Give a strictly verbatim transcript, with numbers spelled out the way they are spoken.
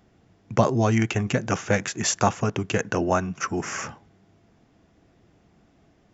But while you can get the facts, it's tougher to get the one truth.